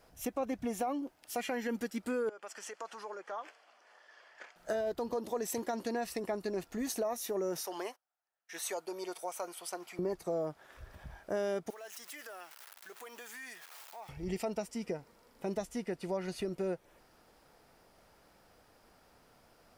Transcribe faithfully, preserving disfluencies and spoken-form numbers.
C'est pas déplaisant, ça change un petit peu parce que c'est pas toujours le cas. Euh, ton contrôle est cinquante-neuf, cinquante-neuf plus là sur le sommet. Je suis à deux mille trois cent soixante-huit mètres. Euh, euh, pour l'altitude, le point de vue, oh, il est fantastique. Fantastique, tu vois, je suis un peu...